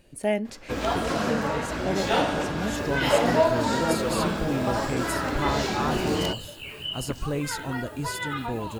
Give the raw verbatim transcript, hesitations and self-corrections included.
Consent. Supreme locates Pi Abydos as a place on the eastern border